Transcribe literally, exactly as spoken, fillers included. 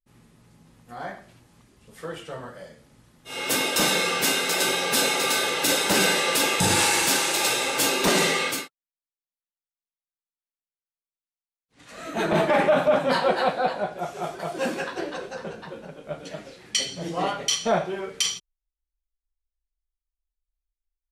Alright? So first drummer A. One, two.